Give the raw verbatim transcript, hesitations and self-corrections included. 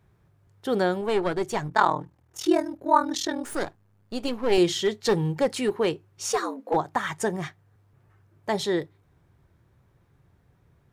祝能为我的讲道添光生色，一定会使整个聚会效果大增啊！但是